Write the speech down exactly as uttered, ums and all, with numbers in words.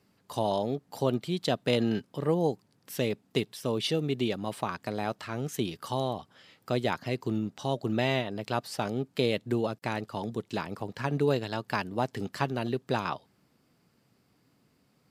ของคนที่จะเป็นโรคเสพติดโซเชียลมีเดียมาฝากกันแล้วทั้งสี่ข้อก็อยากให้คุณพ่อคุณแม่นะครับสังเกตดูอาการของบุตรหลานของท่านด้วยกันแล้วกันว่าถึงขั้นนั้นหรือเปล่า